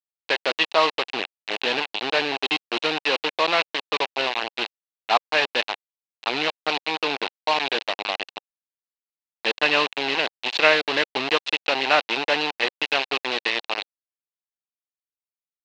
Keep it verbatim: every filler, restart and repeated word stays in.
그때까지 싸울 것이며 이제는 민간인들이 교전 지역을 떠날 수 있도록 허용한 후 라파에 대한 강력한 행동도 포함된다고 말했다. 네타냐후 총리는 이스라엘군의 공격 시점이나 민간인 대피 장소 등에 대해서는